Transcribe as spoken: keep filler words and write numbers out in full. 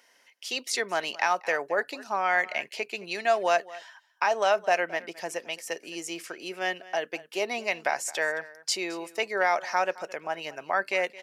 Keeps your money out there working hard and kicking you know what. I love Betterment because it makes it easy for even a beginning investor to figure out how to put their money in the market